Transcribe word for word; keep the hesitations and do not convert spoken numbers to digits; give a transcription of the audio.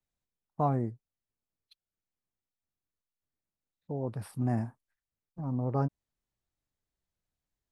はい。そうですね。あの、来